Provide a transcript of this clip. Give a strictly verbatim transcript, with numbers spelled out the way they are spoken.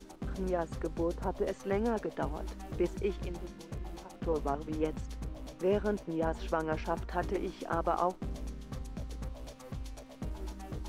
Mias Geburt hatte es länger gedauert, bis ich in dem Faktor war wie jetzt. Während Mias Schwangerschaft hatte ich aber auch